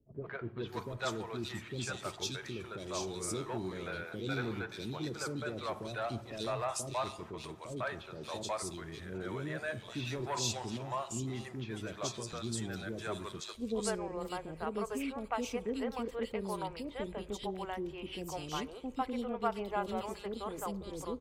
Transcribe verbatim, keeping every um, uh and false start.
că își vor putea folosi eficient acoperișurile sau locurile, terenurile disponibile pentru a putea instala parcuri fotovoltaice sau parcuri eoliene și vor consuma minim cincizeci la sută din energia brută. Guvernul urmează să aprobe și un pachet de măsuri economice pentru populație și companii. Pachetul nu va viza doar un sector sau un grup